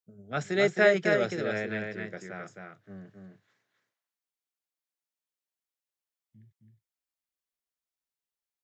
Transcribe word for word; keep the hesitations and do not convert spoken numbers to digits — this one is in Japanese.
うん、忘れたいけど忘れられないというかさ、うんうん。